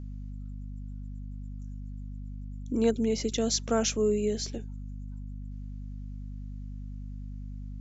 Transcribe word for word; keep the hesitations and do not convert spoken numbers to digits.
Нет, мне сейчас спрашиваю, если...